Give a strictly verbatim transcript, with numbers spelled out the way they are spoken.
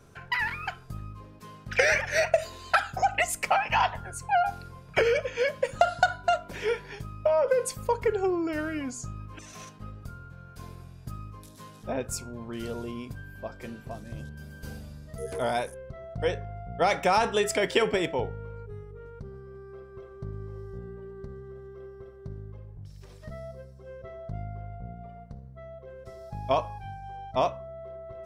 What is going on in this world? Oh, that's fucking hilarious. That's really fucking funny. Alright. Right, guard, let's go kill people. Oh. Oh.